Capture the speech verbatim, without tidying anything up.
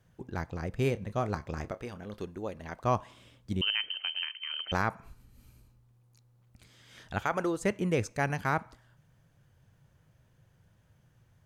หลากหลายเพศและก็หลากหลายประเภทของนักลงทุนด้วยนะครับก็ยินดีครับนะครับมาดูเซตอินเด็กซ์กันนะครับ